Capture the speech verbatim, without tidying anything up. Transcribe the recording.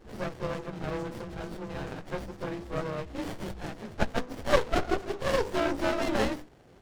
So I feel like I'm nervous sometimes when you're on a trip with thirty-four, they're like,